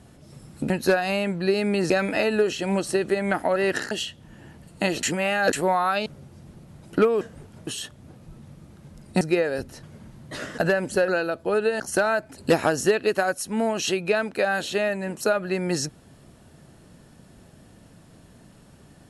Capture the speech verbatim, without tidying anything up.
נמצאים בלי מזה, גם אלו שמוסיפים מחורי חש, שמיעה שבועיים, פלוס מסגרת. אדם צריך לקודש קצת לחזק את עצמו, שגם כאשר נמצא בלי מסגרת,